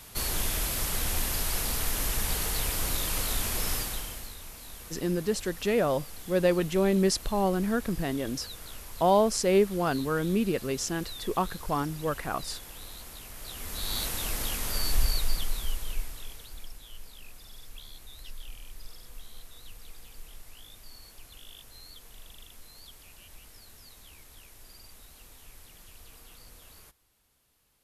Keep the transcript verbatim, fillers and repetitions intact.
In the district jail, where they would join Miss Paul and her companions. All save one were immediately sent to Occoquan Workhouse.